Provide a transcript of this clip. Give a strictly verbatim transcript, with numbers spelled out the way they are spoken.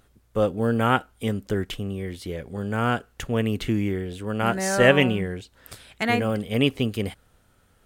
but we're not in thirteen years yet. We're not twenty-two years. We're not no. seven years. And you I know, and anything can.